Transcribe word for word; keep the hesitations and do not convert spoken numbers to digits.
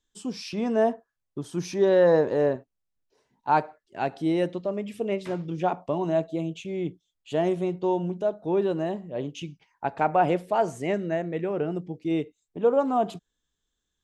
sushi, né? O sushi é, é a- aqui é totalmente diferente, né, do Japão, né? Aqui a gente já inventou muita coisa, né? A gente acaba refazendo, né? Melhorando, porque melhorou não, tipo,